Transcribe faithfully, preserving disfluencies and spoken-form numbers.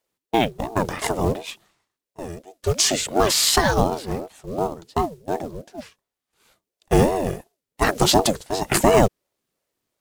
Nee, maar bij gewoners. Uh, de Duitsers massaal zijn vermoord door de Hutus. Uh, ja, het was natuurlijk het was echt heel